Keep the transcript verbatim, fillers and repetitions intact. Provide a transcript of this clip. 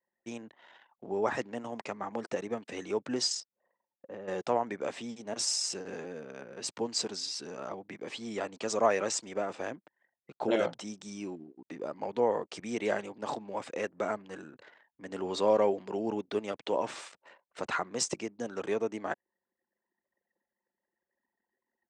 وواحد منهم كان معمول تقريبا في هليوبلس. آه، طبعا بيبقى فيه ناس سبونسرز، او بيبقى فيه يعني كذا راعي رسمي بقى، فاهم؟ الكولا اه. بتيجي وبيبقى موضوع كبير يعني، وبناخد موافقات بقى من ال... من الوزارة ومرور، والدنيا بتقف. فتحمست جدا للرياضة دي مع